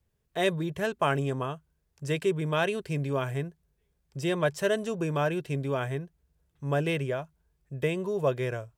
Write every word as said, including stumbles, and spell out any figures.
ऐं ॿीठल पाणीअ मां जेके बीमारियूं थींदियूं आहिनि जीअं मच्छरनि जूं बीमारियूं थींदियूं आहिनि मलेरिया, डेंगू वग़ैरह।